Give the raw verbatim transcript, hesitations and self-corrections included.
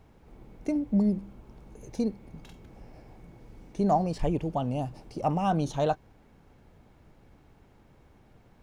ที่มึงที่ที่น้องมีใช้อยู่ทุกวันนี้ที่อาม่ามีใช้ละ